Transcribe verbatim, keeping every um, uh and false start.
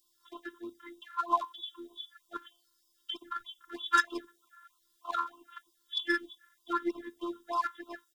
politically bring Terrell off to schools with achievements perspective of students. So we need to move back to the